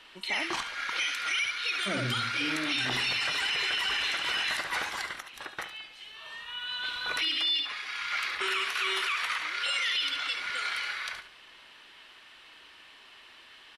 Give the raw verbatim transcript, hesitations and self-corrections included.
Não sabe? É.